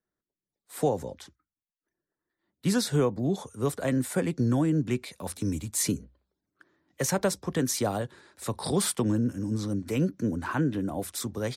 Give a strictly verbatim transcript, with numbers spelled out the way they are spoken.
Vorwort. Dieses Hörbuch wirft einen völlig neuen Blick auf die Medizin. Es hat das Potenzial, Verkrustungen in unserem Denken und Handeln aufzubrechen